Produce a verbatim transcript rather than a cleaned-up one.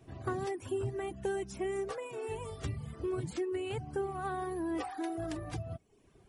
आधी मैं तुझ में, मुझ में तो आधा।